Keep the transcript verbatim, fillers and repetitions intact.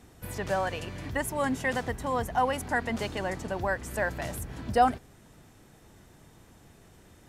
Stability. This will ensure that the tool is always perpendicular to the work surface. Don't